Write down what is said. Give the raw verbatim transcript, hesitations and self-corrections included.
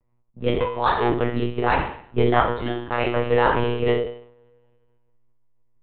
என் வாசல் கொள்கிறாய் எல்லாவற்றிலும் காய்வர்களாக இருக்கிறது.